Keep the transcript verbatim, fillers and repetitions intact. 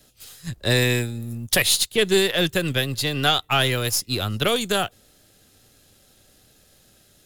Cześć, kiedy L ten będzie na iOS i Androida?